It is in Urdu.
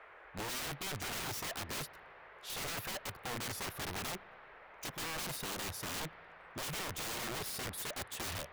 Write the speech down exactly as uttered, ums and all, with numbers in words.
مولانتی جولائی سے اگست، شریف اکتوبر سے فروری، چکوڑا سارا سال، لیکن جانور سب سے اچھا ہے۔